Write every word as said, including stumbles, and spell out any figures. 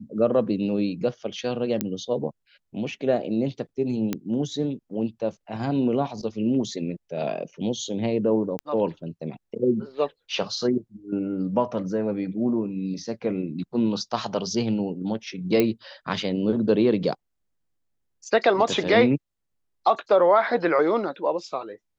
جرب انه يقفل شهر راجع من الاصابه. المشكله ان انت بتنهي موسم وانت في اهم لحظه في الموسم، انت في نص نهائي دوري بالظبط. الابطال، فانت محتاج بالظبط. شخصيه البطل زي ما بيقولوا، ان ساكا يكون مستحضر ذهنه الماتش الجاي عشان انه يقدر يرجع. ساكا انت الماتش الجاي فاهمني؟ اكتر واحد العيون هتبقى بص عليه.